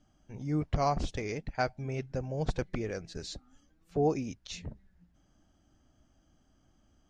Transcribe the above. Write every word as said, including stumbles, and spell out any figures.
Utah State have made the most appearances, four each.